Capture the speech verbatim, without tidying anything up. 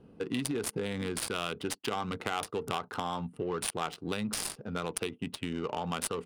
The easiest thing is uh, just johnmccaskill.com forward slash links, and that'll take you to all my social